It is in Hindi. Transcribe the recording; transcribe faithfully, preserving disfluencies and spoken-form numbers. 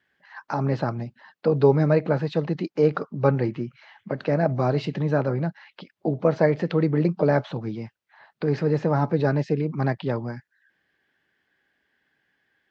आमने-सामने। तो दो में हमारी क्लासेस चलती थी, एक बन रही थी। बट क्या है ना, बारिश इतनी ज़्यादा हुई ना कि ऊपर साइड से थोड़ी बिल्डिंग कोलैप्स हो गई है। तो इस वजह से वहाँ पे जाने से लिए मना किया हुआ है।